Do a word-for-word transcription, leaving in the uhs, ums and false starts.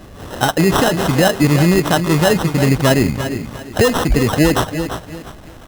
А еще от себя и, разумеется, окружающих далекварей. Пусть переход.